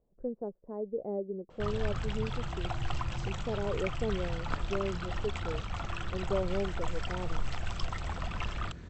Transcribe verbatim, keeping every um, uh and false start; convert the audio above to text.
Princess tied the egg in the corner of her handkerchief and set out with Sunrise, join her sister, and go home to her father.